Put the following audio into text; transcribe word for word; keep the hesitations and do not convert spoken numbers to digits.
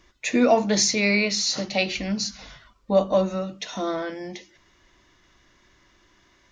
Two of the serious citations were overturned.